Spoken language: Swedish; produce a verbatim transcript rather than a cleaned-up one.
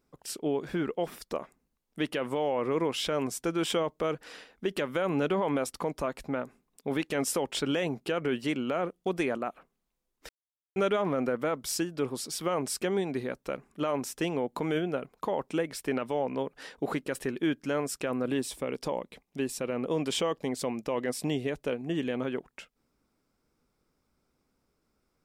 och hur ofta, vilka varor och tjänster du köper, vilka vänner du har mest kontakt med och vilken sorts länkar du gillar och delar. När du använder webbsidor hos svenska myndigheter, landsting och kommuner kartläggs dina vanor och skickas till utländska analysföretag, visar en undersökning som Dagens Nyheter nyligen har gjort.